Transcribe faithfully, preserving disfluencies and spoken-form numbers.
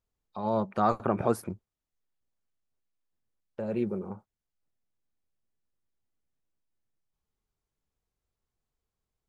اه بتاع اكرم حسني. تقريبا اه.